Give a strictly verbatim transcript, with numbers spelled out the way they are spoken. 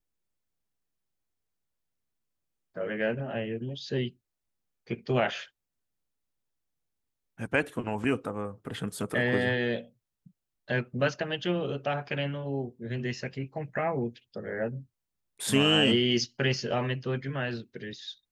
tá ligado? Aí eu não sei. O que que tu acha? Repete que eu não ouvi, eu tava prestando atenção em outra coisa. É, é, basicamente eu, eu tava querendo vender isso aqui e comprar outro, tá ligado? Sim, Mas preci- aumentou demais o preço.